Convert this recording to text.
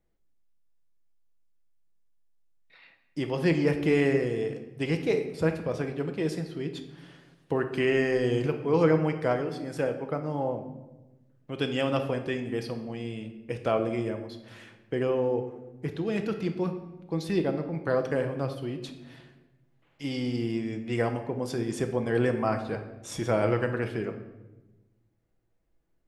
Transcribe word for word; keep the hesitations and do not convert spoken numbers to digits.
Y vos dirías que, dirías que, ¿sabes qué pasa? Que yo me quedé sin Switch porque los juegos eran muy caros y en esa época no, no tenía una fuente de ingreso muy estable, digamos. Pero estuve en estos tiempos considerando comprar otra vez una Switch y, digamos, como se dice, ponerle magia, si sabes a lo que me refiero.